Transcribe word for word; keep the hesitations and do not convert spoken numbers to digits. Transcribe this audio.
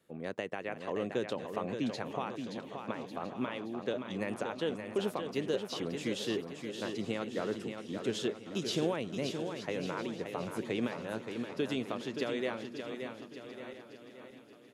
我们要带大家讨论各种房地产话题、买房卖屋的疑难杂症，或是坊间的奇闻趣事。那今天要聊的主题就是一千万以内还有哪里的房子可以买呢？最近房市交易量。